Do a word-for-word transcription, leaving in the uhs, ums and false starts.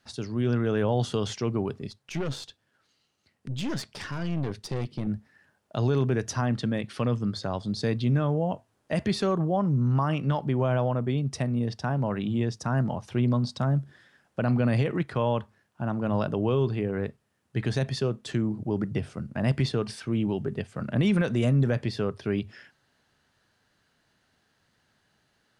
investors really, really also struggle with is just, just kind of taking a little bit of time to make fun of themselves and say, do you know what? Episode one might not be where I want to be in ten years' time or a year's time or three months' time, but I'm going to hit record and I'm going to let the world hear it, because episode two will be different and episode three will be different. And even at the end of episode three,